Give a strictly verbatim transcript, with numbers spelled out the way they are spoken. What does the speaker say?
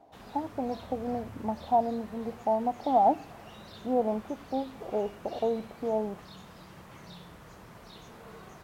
Her sene tezimiz, makalemizin bir formatı var. Diyelim ki siz işte A P I